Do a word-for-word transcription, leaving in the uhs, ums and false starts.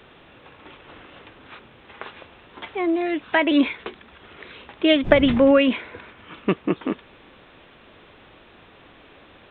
And there's Buddy. There's Buddy boy.